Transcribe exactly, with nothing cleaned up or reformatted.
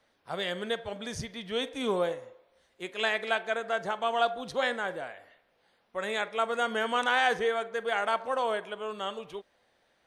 હવે એમને પબ્લિસિટી જોઈતી હોય, એકલા એકલા કરે તો છાપાવાળા પૂછવાય ના જાય, પણ અહીં આટલા બધા મહેમાન આવ્યા છે એ વખતે ભાઈ આડા પડો એટલે પેલું નાનું છોકરું